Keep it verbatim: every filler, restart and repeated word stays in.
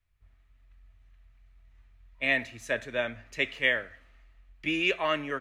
And he said to them, "Take care, be on your